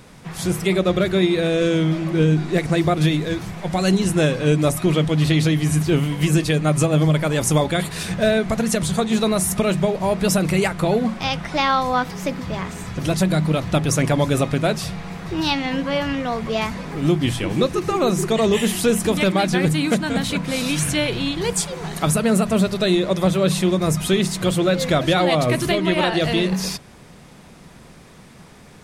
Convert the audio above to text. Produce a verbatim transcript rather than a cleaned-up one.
Wszystkiego dobrego i e, e, jak najbardziej e, opaleniznę e, na skórze po dzisiejszej wizycie, wizycie nad Zalewem Arkadia w Suwałkach. E, Patrycja, przychodzisz do nas z prośbą o piosenkę jaką? E, Kleo Łowcy Gwiazd. Dlaczego akurat ta piosenka, mogę zapytać? Nie wiem, bo ją lubię. Lubisz ją? No to dobra, skoro lubisz wszystko w jak temacie. Jak najbardziej już na naszej playliście i lecimy. A w zamian za to, że tutaj odważyłaś się do nas przyjść, koszuleczka biała, z Radia pięć.